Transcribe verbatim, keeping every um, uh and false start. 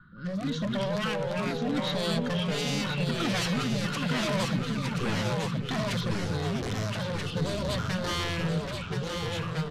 Знаешь, это случай, когда